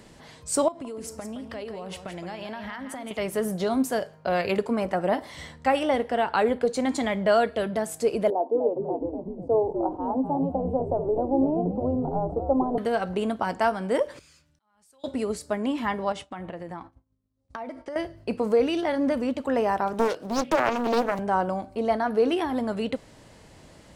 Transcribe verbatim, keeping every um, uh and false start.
Soap use பண்ணி கை wash பண்ணுங்கள். ஏன்னா ஹேண்ட் சானிடைசர்ஸ் ஜெர்ம்ஸை எடுக்குமே தவிர கையில் இருக்கிற அழுக்கு, சின்ன சின்ன டர்ட், டஸ்ட் இதெல்லாத்தையும் எடுக்காது. ஸோ ஹேண்ட் சானிடைசர்ஸை விடவுமே தூய்மை சுத்தமானது அப்படின்னு பார்த்தா வந்து சோப் யூஸ் பண்ணி ஹேண்ட் வாஷ் பண்ணுறது தான். அடுத்து இப்போ வெளியிலேருந்து வீட்டுக்குள்ளே யாராவது வீட்டு ஆளுங்களே வந்தாலும் இல்லைனா வெளி ஆளுங்க வீட்டு